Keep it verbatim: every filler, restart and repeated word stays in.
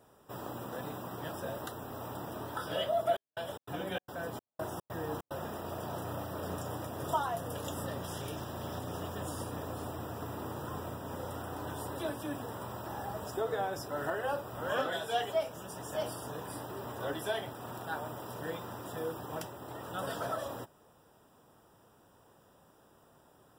Ready? Get set. Ready? Good. Good. Five. Six. Let's go, guys. Hurry up. thirty seconds. Six. Six. thirty seconds. That one. Three, two, one. Nothing.